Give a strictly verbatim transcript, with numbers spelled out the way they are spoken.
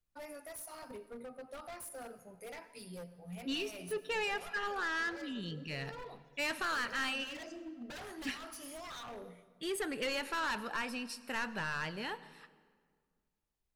talvez até sobre, porque o que eu tô gastando com terapia, com remédio... Isso que eu ia falar, amiga. Eu ia falar, aí... um burnout real. Isso, amiga, eu ia falar, a gente trabalha...